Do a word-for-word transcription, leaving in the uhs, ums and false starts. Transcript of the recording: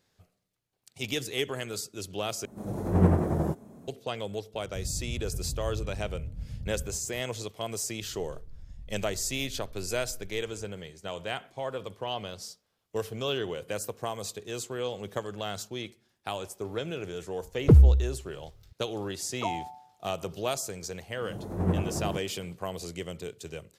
he gives Abraham this, this blessing. Multiplying, I'll multiply thy seed as the stars of the heaven, and as the sand which is upon the seashore. And thy seed shall possess the gate of his enemies. Now that part of the promise we're familiar with. That's the promise to Israel, and we covered last week how it's the remnant of Israel, or faithful Israel, that will receive uh, the blessings inherent in the salvation promises given to, to them.